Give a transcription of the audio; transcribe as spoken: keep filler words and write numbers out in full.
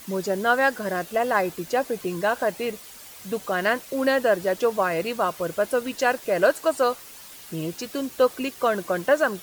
म्हज्या नव्या घरांतल्या लायटीच्या फिटिंगाखातीर दुकानान उण्या दर्ज्याच्यो वायरी वापरपाचो विचार केलोच कसो हें चिंतून तकली कणकणटा सामकी.